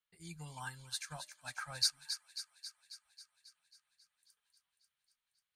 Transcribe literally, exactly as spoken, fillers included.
The Eagle line was dropped by Chrysler.